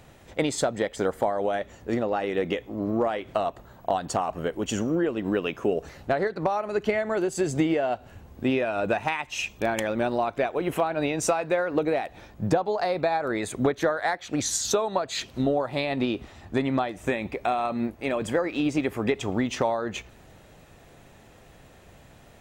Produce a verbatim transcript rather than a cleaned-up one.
any subjects that are far away, it's going to allow you to get right up on top of it, which is really, really cool. Now here at the bottom of the camera, this is the uh, the uh, the hatch down here. Let me unlock that. What you find on the inside there, look at that. double A batteries, which are actually so much more handy than you might think. Um, you know, it's very easy to forget to recharge